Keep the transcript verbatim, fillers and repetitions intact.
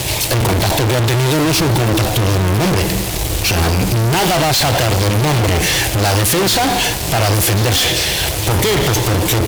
El contacto que han tenido no es un contacto de un nombre. O sea, nada va a sacar del nombre la defensa para defenderse. ¿Por qué? Pues porque